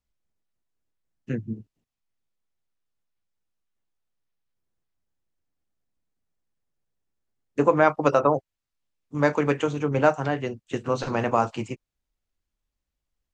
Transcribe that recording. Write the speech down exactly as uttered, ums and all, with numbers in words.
हम्म। देखो मैं आपको बताता हूँ, मैं कुछ बच्चों से जो मिला था ना, जिन जितनों से मैंने बात की थी,